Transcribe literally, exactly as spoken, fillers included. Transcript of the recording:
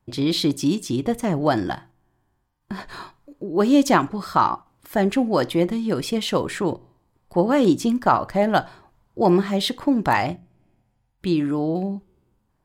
直是急急地在问了。我也讲不好，反正我觉得有些手术国外已经搞开了，我们还是空白。比如